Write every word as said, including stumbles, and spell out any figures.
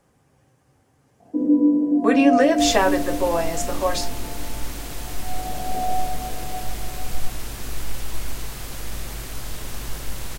"Where do you live?" shouted the boy as the horse...